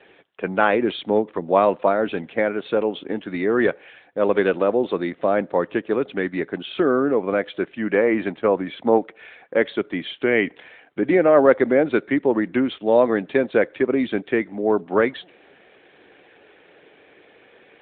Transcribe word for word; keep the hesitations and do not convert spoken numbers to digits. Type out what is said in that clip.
Tonight, as smoke from wildfires in Canada settles into the area, elevated levels of the fine particulates may be a concern over the next few days until the smoke exit the state. The D N R recommends that people reduce long or intense activities and take more breaks